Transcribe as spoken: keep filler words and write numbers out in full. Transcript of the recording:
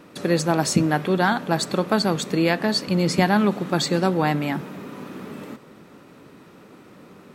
Després de la signatura, les tropes austríaques iniciaren l'ocupació de Bohèmia.